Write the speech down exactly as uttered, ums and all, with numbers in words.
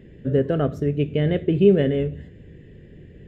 देता हूँ आपसे कि कहने पे ही मैंने